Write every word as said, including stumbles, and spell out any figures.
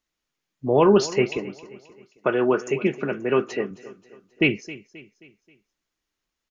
More was taken, but it was taken from the Middle Thames. Please.